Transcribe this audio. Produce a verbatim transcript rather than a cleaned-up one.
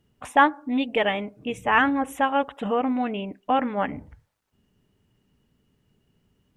Asteqsa Migren yesɛa assaɣ akked thurmunin, hormone.